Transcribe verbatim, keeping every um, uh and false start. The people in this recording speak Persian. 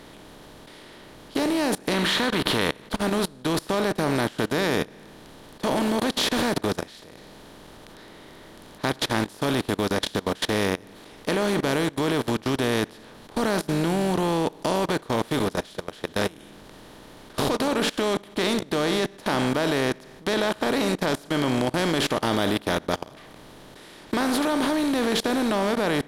یعنی از امشبی که تو هنوز دو سالت هم نشده تا اون موقع چقدر گذشته؟ هر چند سالی که گذشته باشه الهی برای گل وجودت پر از نور و آب کافی گذشته باشه دایی. خدا رو شکر که این دایی تنبلت بالاخره این تصمیم مهمش رو عملی کرد بهار. منظورم همین نوشتن نامه برای